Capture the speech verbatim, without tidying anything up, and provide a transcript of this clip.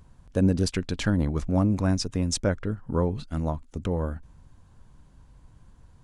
Then the district attorney, with one glance at the inspector, rose and locked the door.